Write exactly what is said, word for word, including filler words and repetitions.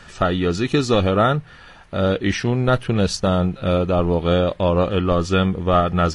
فیاضی که ظاهراً ایشون نتونستن در واقع آراء لازم و نظر